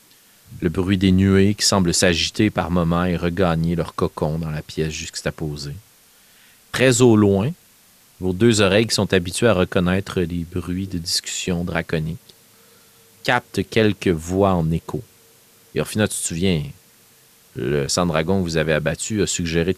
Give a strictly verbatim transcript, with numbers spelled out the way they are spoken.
Le bruit des nuées qui semblent s'agiter par moments et regagner leur cocon dans la pièce juxtaposée. Très au loin, vos deux oreilles qui sont habituées à reconnaître les bruits de discussion draconiques captent quelques voix en écho. Et Orphina, tu te souviens, le sang dragon que vous avez abattu a suggéré de